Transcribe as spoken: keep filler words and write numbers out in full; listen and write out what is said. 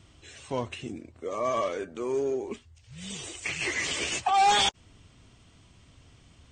Fucking God, dude.